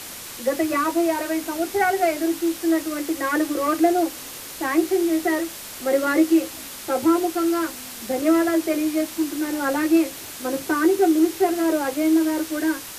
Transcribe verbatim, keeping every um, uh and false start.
గత యాభై అరవై సంవత్సరాలుగా ఎదురు చూస్తున్నటువంటి నాలుగు రోడ్లను శాంక్షన్ చేశారు. మరి వారికి సభాముఖంగా ధన్యవాదాలు తెలియజేసుకుంటున్నాను. అలాగే మన స్థానిక మినిస్టర్ గారు అజయన్న గారు కూడా